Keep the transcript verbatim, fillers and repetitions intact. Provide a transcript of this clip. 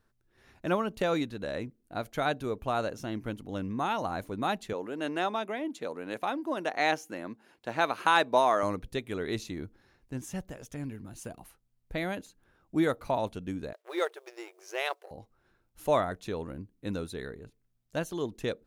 And I want to tell you today, I've tried to apply that same principle in my life with my children and now my grandchildren. If I'm going to ask them to have a high bar on a particular issue, then set that standard myself. Parents, we are called to do that. We are to be the example for our children in those areas. That's a little tip